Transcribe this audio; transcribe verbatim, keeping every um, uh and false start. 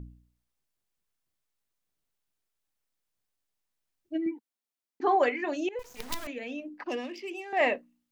嗯，从我这种音喜好的原因，可能是因为